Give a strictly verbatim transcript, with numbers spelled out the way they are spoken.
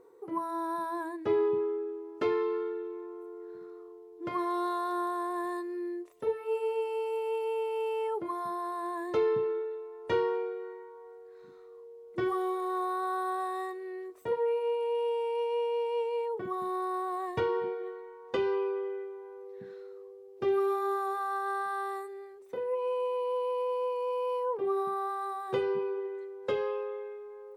One, one, three, one, one, three, one, one, three, one.